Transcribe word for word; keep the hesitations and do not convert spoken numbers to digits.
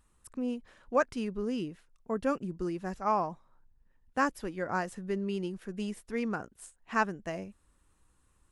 Ask me, what do you believe, or don't you believe at all? That's what your eyes have been meaning for these three months, haven't they?